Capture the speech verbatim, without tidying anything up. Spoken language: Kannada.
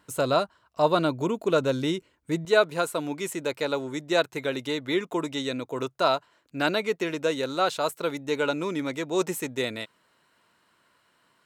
ಸಲ ಅವನ ಗುರುಕುಲದಲ್ಲಿ ವಿದ್ಯಾಭ್ಯಾಸ ಮುಗಿಸಿದ ಕೆಲವು ವಿದ್ಯಾರ್ಥಿಗಳಿಗೆ ಬೀಳ್ಕೊಡುಗೆಯನ್ನು ಕೊಡುತ್ತಾ ನನಗೆ ತಿಳಿದ ಎಲ್ಲಾ ಶಾಸ್ತ್ರವಿದ್ಯೆಗಳನ್ನೂ ನಿಮಗೆ ಬೋಧಿಸಿದ್ದೇನೆ.